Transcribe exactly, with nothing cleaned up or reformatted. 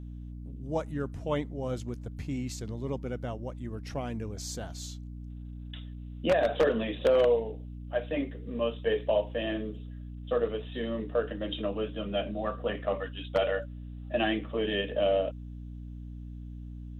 what your point was with the piece and a little bit about what you were trying to assess. Yeah, certainly. So I think most baseball fans sort of assume per conventional wisdom that more plate coverage is better. And I included uh,